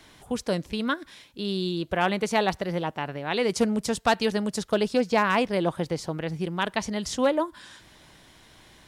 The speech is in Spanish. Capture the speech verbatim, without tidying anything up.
justo encima y probablemente sean las tres de la tarde, ¿vale? De hecho, en muchos patios de muchos colegios ya hay relojes de sombra, es decir, marcas en el suelo